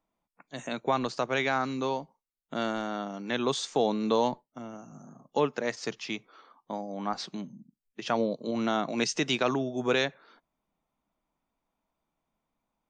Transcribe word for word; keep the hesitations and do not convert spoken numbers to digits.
eh, quando sta pregando, eh, nello sfondo, eh, oltre a esserci una, diciamo, un, un'estetica lugubre,